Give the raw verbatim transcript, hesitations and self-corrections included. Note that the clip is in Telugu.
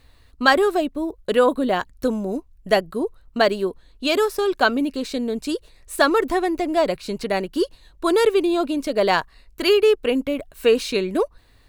మరోవైపు, రోగుల తుమ్ము, దగ్గు మరియు ఏరోసోల్ కమ్యూనికేషన్ నుంచి సమర్థవంతంగా రక్షించడానికి పునర్వినియోగించగల త్రీడీ ప్రింటెడ్ ఫేస్ షీల్డ్ను